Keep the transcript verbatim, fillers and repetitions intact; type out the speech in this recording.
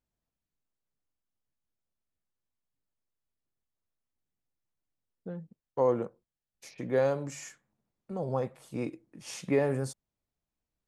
Sim. Olha, chegamos, não é que chegamos,